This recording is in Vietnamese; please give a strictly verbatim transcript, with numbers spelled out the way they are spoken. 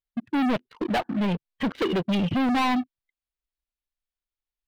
thu nhập thụ động để thực sự được nghỉ hưu non.